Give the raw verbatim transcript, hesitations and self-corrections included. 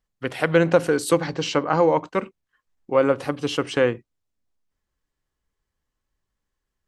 بتحب ان انت في الصبح تشرب قهوة اكتر ولا بتحب تشرب شاي؟